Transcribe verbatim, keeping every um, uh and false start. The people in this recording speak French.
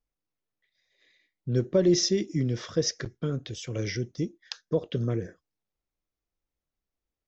Ne pas laisser une fresque peinte sur la jetée porte malheur.